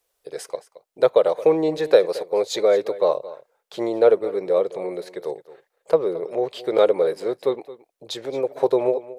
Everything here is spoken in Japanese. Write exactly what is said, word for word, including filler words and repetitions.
ですか。だから本人自体はそこの違いとか気になる部分ではあると思うんですけど、多分大きくなるまでずっと自分の子供